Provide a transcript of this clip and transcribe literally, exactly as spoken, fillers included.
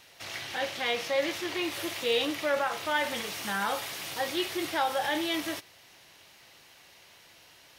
Okay, so this has been cooking for about five minutes now. As you can tell, the onions are